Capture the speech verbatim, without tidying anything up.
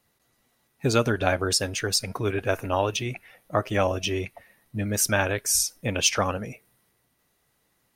His other diverse interests included ethnology, archaeology, numismatics, and astronomy.